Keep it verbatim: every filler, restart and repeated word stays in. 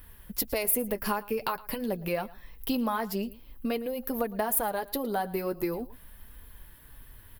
ਚ ਪੈਸੇ ਦਿਖਾ ਕੇ ਆਖਣ ਲੱਗਿਆ ਕੀ ਮਾਂ ਜੀ, ਮੈਨੂੰ ਇੱਕ ਵੱਡਾ ਸਾਰਾ ਝੋਲਾ ਦਿਓ ਦਿਓ.